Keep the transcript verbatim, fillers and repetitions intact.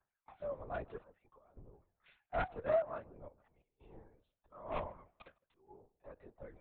So like different people I knew. After that, like, you know, a few years, um, that did thirty